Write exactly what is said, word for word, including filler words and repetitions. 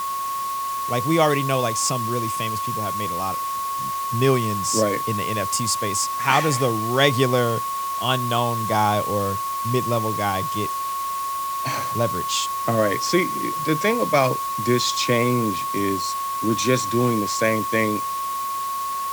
Like, we already know, like, some really famous people have made a lot of millions right. in the N F T space. How does the regular unknown guy or mid-level guy get leverage? All right. See, the thing about this change is we're just doing the same thing